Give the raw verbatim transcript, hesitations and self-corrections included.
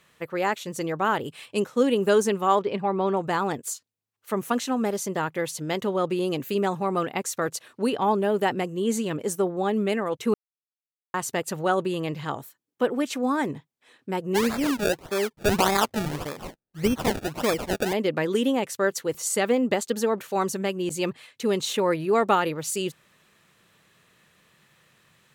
reactions in your body, including those involved in hormonal balance. From functional medicine doctors to mental well-being and female hormone experts, we all know that magnesium is the one mineral to aspects of well-being and health. But which one? Magnesium Breakthrough from Bioptimizer, the tested choice recommended by leading experts with seven best-absorbed forms of magnesium to ensure your body receives